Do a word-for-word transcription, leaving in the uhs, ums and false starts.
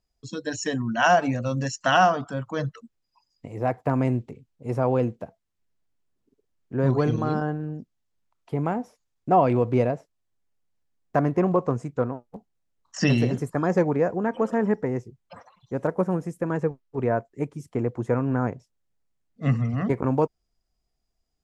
Usos del celular y a dónde estaba y todo el cuento. Exactamente, esa vuelta. Luego Ok. el man, ¿qué más? No, y vos vieras, también tiene un botoncito, ¿no? El, se- el Sí. sistema de seguridad, una cosa es el G P S y otra cosa es un sistema de seguridad X que le pusieron una vez, Ujú. que con un